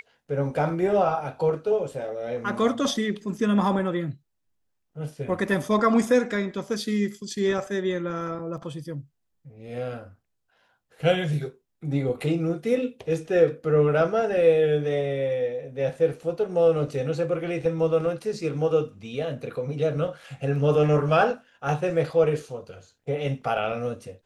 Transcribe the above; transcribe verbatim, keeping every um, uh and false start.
Pero en cambio, a, a corto, o sea... Hay... A corto sí funciona más o menos bien. No sé. Porque te enfoca muy cerca y entonces sí, sí hace bien la, la exposición. Ya. Yeah. Claro, digo, digo, qué inútil este programa de, de, de hacer fotos modo noche. No sé por qué le dicen modo noche si el modo día, entre comillas, ¿no? El modo normal hace mejores fotos que en, para la noche.